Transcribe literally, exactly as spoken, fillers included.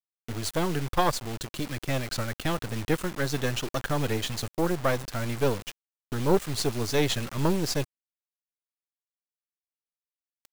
It was found impossible to keep mechanics on account of indifferent residential accommodations afforded by the tiny village. Remote from civilization, among the